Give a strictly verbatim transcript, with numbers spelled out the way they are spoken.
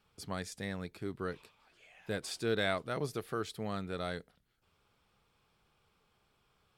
It's my Stanley Kubrick oh, yeah. that stood out. That was the first one that I